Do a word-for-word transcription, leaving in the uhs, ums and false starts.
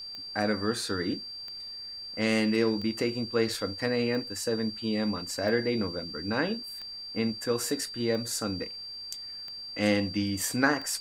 anniversary, and it will be taking place from ten a.m. to seven p.m. on Saturday, November ninth, until six p.m. Sunday. And the snacks